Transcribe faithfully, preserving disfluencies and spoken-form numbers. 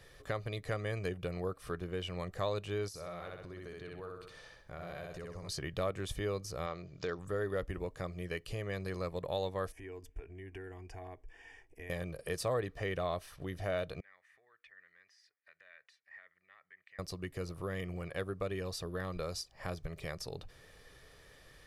company come in. They've done work for Division One colleges. Uh, I believe they did work uh, at the Oklahoma City Dodgers fields. Um, they're a very reputable company. They came in, they leveled all of our fields, put new dirt on top, and it's already paid off. We've had now four tournaments that have not been canceled because of rain when everybody else around us has been canceled.